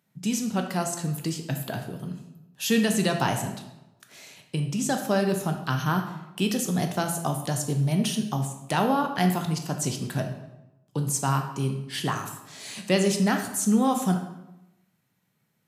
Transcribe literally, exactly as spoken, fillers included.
diesen Podcast künftig öfter hören. Schön, dass Sie dabei sind. In dieser Folge von Aha geht es um etwas, auf das wir Menschen auf Dauer einfach nicht verzichten können. Und zwar den Schlaf. Wer sich nachts nur von